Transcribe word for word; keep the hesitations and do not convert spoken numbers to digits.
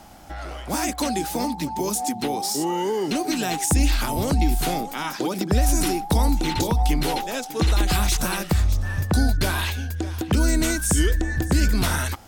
Why I can't deform the boss, the boss? Oh. No be like say I want the phone. Ah. But the blessings they come, he walk, him walk. Let's put that hashtag cool guy. Doing it, yeah. Big man.